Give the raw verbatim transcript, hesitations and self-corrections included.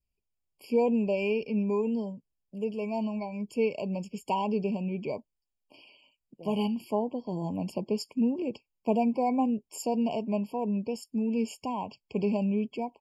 fjorten dage, en måned, lidt længere nogle gange til, at man skal starte i det her nye job. Hvordan forbereder man sig bedst muligt? Hvordan gør man sådan, at man får den bedst mulige start på det her nye job?